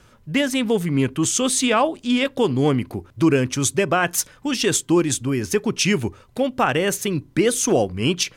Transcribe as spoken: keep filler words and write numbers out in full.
Desenvolvimento social e econômico. Durante os debates, os gestores do Executivo comparecem pessoalmente